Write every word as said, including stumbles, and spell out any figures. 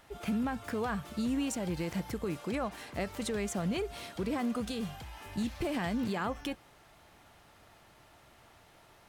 덴마크와 이 위 자리를 다투고 있고요. F조에서는 우리 한국이 이 패한 아홉 개